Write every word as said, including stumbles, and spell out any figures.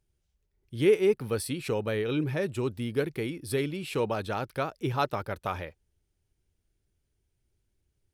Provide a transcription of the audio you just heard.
یہ ایک وسیع شعبۂ علم ہے جو دیگر کئی ذیلی شعبہ جات کا احاطہ کرتا ہے۔